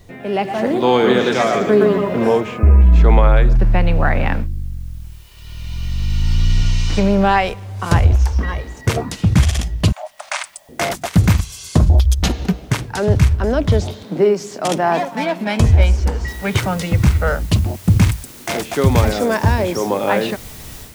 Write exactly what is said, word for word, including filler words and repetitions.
Electric, loyal, emotional, show my eyes, depending where I am. Give me my eyes. eyes. I'm, I'm not just this or that. We have many faces. Which one do you prefer? I show my I eyes. Show my eyes. I show my eyes. I show